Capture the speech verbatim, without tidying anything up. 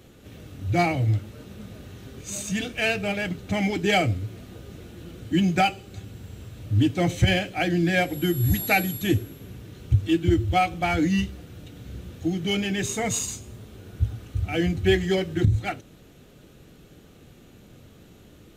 d'armes. S'il est dans les temps modernes une date mettant fin à une ère de brutalité et de barbarie pour donner naissance à une période de frappe